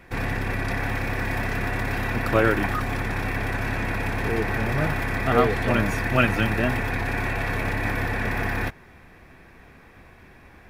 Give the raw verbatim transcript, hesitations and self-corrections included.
The clarity. The camera? Uh-huh. When it's, when it's zoomed in.